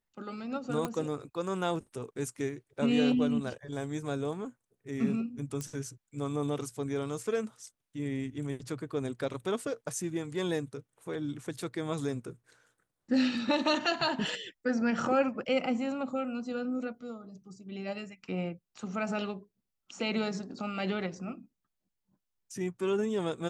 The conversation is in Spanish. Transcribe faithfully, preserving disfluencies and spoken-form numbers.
por lo menos algo No, con así. un, con un auto. Es que había igual Sí, una en la misma loma. Y ujú. entonces no, no, no respondieron los frenos. Y, y me choqué con el carro. Pero fue así bien, bien lento. Fue el, fue el choque más lento. Pues mejor, eh, así es mejor, ¿no? Si vas muy rápido, las posibilidades de que sufras algo serio es- son mayores, ¿no? Sí, pero de niño me, me